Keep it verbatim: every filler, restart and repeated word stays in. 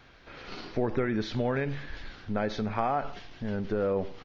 four thirty this morning, nice and hot, and uh,